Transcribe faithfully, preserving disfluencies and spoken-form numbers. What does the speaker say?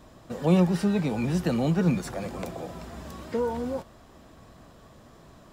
温浴するときお水って飲んでるんですかね、この子。どうも。